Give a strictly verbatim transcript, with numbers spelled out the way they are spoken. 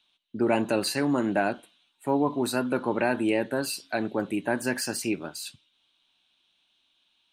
Durant el seu mandat fou acusat de cobrar dietes en quantitats excessives.